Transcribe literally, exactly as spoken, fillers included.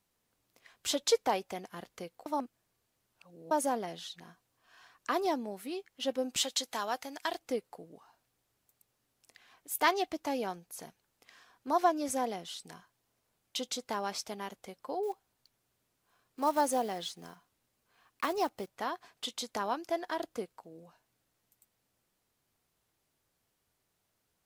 Przeczytaj ten artykuł. Zależna. Ania mówi, żebym przeczytała ten artykuł. Zdanie pytające. Mowa niezależna. Czy czytałaś ten artykuł? Mowa zależna. Ania pyta, czy czytałam ten artykuł.